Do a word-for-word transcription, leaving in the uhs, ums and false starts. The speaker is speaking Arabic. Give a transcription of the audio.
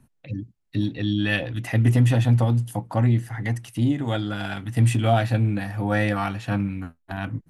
ال ال ال بتحبي تمشي عشان تقعدي تفكري في حاجات كتير، ولا بتمشي اللي هو عشان هواية وعلشان